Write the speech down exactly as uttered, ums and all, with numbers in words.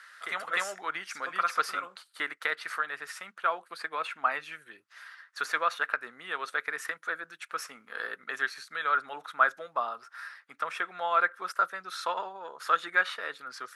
Tem um, tem um algoritmo ali, tipo assim, que, que ele quer te fornecer sempre algo que você goste mais de ver. Se você gosta de academia, você vai querer sempre vai ver do tipo assim, é, exercícios melhores, malucos mais bombados. Então chega uma hora que você tá vendo só, só gigachat no seu